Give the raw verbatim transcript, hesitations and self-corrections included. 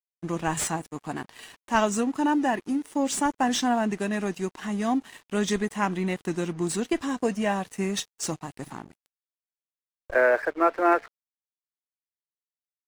رو رصد بکنن. تقاضا می‌کنم در این فرصت برای شنوندگان رادیو پیام راجع به تمرین اقتدار بزرگ پهپادی ارتش صحبت بفرمایید. خدمتتون عرض